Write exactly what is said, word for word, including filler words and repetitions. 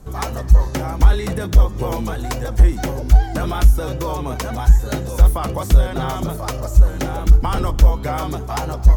Mali the Bobo, Mali the P. The Master Goma, the Master Safa Quasanama, Mano Pogama.